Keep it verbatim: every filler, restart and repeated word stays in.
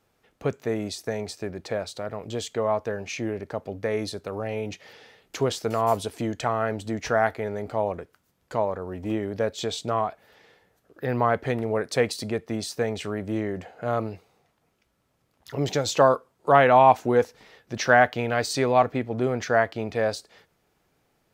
put these things through the test. I don't just go out there and shoot it a couple days at the range, twist the knobs a few times, do tracking, and then call it a, call it a review. That's just not, in my opinion, what it takes to get these things reviewed. Um, I'm just going to start right off with the tracking. I see a lot of people doing tracking tests.